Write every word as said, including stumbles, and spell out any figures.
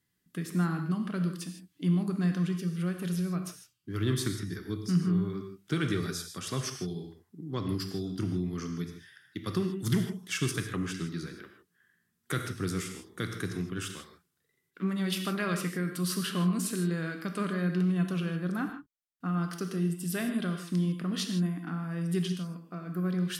То есть на одном продукте. И могут на этом жить и выживать и развиваться. Вернемся к тебе. Вот угу. ты родилась, пошла в школу, в одну школу, в другую, может быть. И потом вдруг решила стать промышленным дизайнером. Как это произошло? Как ты к этому пришла? Мне очень понравилось, я когда-то услышала мысль, которая для меня тоже верна. Кто-то из дизайнеров, не промышленный, а из диджитал, говорил, что